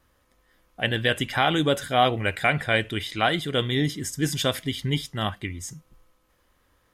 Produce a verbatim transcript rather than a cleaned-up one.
Eine vertikale Übertragung der Krankheit durch Laich oder Milch ist wissenschaftlich nicht nachgewiesen.